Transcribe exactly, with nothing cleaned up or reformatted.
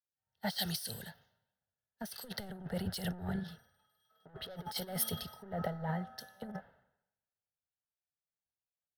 Lasciami sola. Ascolta e rompere i germogli. Un piede celeste ti culla dall'alto e un